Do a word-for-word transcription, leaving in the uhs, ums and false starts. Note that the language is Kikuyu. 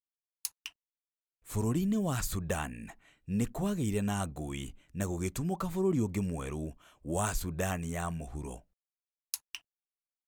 Bũrũri-inĩ wa Sudan nĩ kwagĩire na ngũĩ na gũgĩtumũka bũrũri ũngĩ mwerũ wa Sudan ya mũhuro.